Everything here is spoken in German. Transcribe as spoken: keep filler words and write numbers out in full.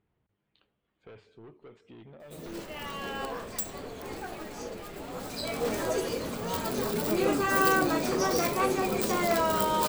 Fährst du rückwärts gegen einen?